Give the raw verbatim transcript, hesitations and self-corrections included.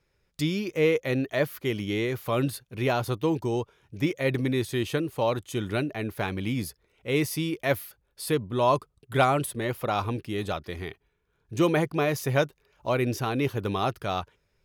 T A N F کے لیے funds ریاستوں کو the administration for children and families a C F سے بلاک گرانٹس میں فراہم کیے جاتے ہیں جو محکمہ صحت اور انسانی خدمات کا